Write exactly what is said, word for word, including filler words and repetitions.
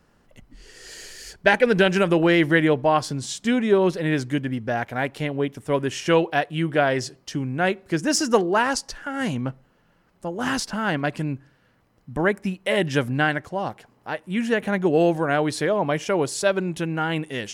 Back in the Dungeon of the Wave Radio Boston studios, and it is good to be back, and I can't wait to throw this show at you guys tonight, because this is the last time, the last time I can break the edge of nine o'clock. I, usually I kind of go over, and I always say, oh, my show is seven to nine-ish.